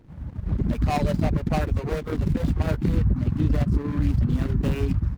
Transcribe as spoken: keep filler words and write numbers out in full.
They call this upper part of the river the fish market, and they do that for a reason. The other day,